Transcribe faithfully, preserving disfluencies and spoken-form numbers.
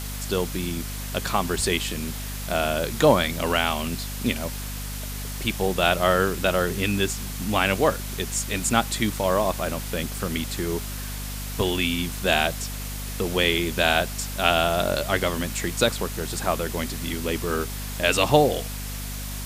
still be a conversation uh, going around, you know, people that are that are in this line of work. It's it's not too far off, I don't think, for me to believe that the way that uh, our government treats sex workers is how they're going to view labor as a whole.